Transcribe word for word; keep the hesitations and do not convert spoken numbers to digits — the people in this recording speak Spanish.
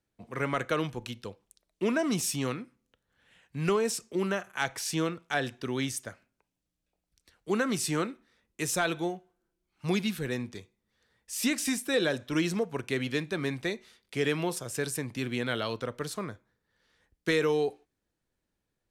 remarcar un poquito. Una misión no es una acción altruista. Una misión es algo muy diferente. Sí existe el altruismo porque evidentemente queremos hacer sentir bien a la otra persona. Pero